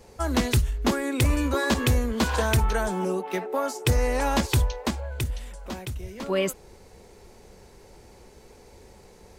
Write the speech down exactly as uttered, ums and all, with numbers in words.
Muy lindo en Instagram lo que posteas. Pues